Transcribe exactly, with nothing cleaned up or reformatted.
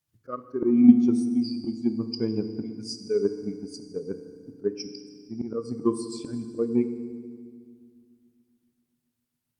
Картера Илича стижу до изjednačenja trideset devet trideset devet u trećoj četvrtini, razigrao se sjajni playmaker.